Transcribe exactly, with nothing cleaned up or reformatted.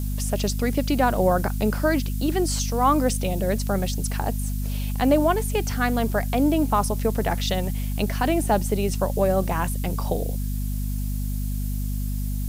such as three fifty dot org, encouraged even stronger standards for emissions cuts, and they want to see a timeline for ending fossil fuel production and cutting subsidies for oil, gas, and coal.